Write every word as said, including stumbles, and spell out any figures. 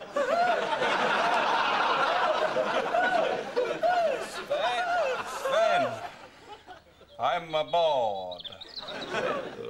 Sven, Sven, I'm aboard.